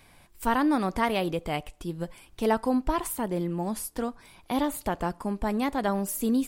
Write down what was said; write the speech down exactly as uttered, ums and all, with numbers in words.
Faranno notare ai detective che la comparsa del mostro era stata accompagnata da un sinistro